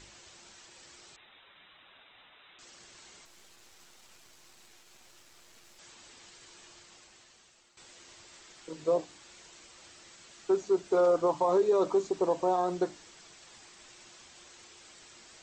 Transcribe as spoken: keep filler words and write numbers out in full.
بالظبط. قصة الرفاهية قصة الرفاهية عندك